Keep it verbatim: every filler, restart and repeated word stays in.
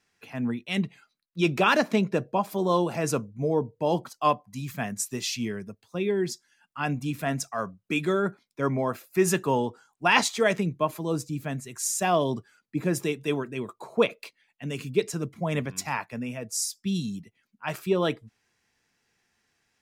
Henry. And you got to think that Buffalo has a more bulked up defense this year. The players on defense are bigger. They're more physical. Last year, I think Buffalo's defense excelled because they, they were, they were quick and they could get to the point of attack and they had speed. I feel like